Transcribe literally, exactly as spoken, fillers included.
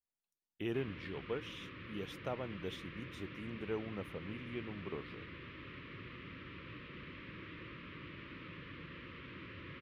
Eren joves i estaven decidits a tindre una família nombrosa.